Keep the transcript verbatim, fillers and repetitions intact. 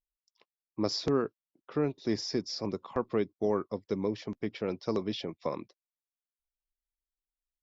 Mazur currently sits on the corporate board of the Motion Picture and Television Fund.